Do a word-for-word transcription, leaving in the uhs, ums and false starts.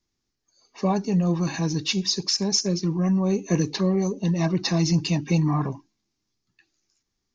Vodyanova has achieved success as a runway, editorial and advertising campaign model.